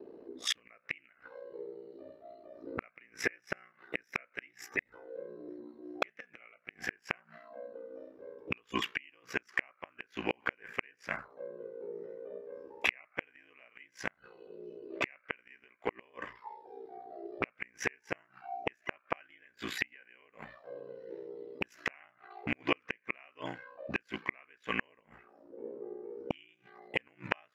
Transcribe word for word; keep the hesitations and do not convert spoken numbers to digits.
Sonatina. La princesa está triste. ¿Qué tendrá la princesa? Los suspiros escapan de su boca de fresa, que ha perdido la risa, que ha perdido el color. La princesa está pálida en su silla de oro. Está mudo el teclado de su clave sonoro. Y en un vaso